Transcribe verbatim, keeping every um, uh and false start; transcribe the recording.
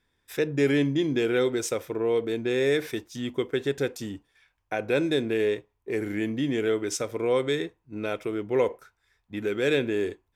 fedde rendinde rewɓe safroɓe nde fecci ko pece tati adande nde e rendini rewɓe safroɓe natoɓe blok ɗiɗo ɓere nde